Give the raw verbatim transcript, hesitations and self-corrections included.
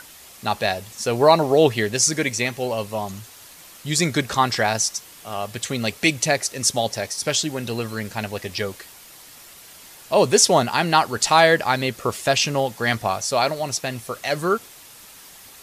Not bad. So we're on a roll here. This is a good example of um, using good contrast uh, between like big text and small text, especially when delivering kind of like a joke. Oh, this one, I'm not retired. I'm a professional grandpa. So I don't want to spend forever